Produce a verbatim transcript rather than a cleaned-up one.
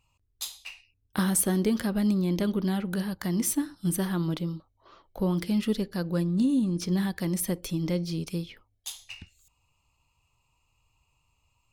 aha sande nkaba ninyenda ngu naaruga aha kanisa nza aha murimo konka enjura ekagwa nyingi n'aha kanisa tindagiireyo.